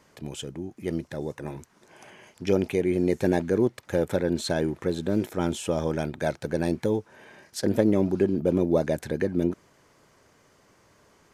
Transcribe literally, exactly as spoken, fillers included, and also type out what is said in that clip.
መውሰዱ የሚታወቅ ነው። ጆን ኬሪ ይህን የተናገሩት ከፈረንሳዩ ፕሬዚደንት ፍራንሷ ሆላንድ ጋር ተገናኝተው ጽንፈኛውን ቡድን በመዋጋት ረገድ